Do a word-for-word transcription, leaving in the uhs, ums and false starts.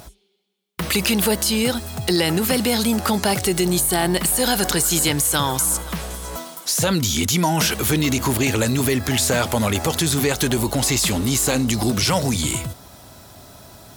Plus qu'une voiture, la nouvelle berline compacte de Nissan sera votre sixième sens. Samedi et dimanche, venez découvrir la nouvelle Pulsar pendant les portes ouvertes de vos concessions Nissan du groupe Jean Rouillet.